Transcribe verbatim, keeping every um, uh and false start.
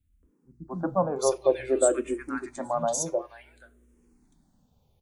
Você planejou sua atividade de fim de semana ainda?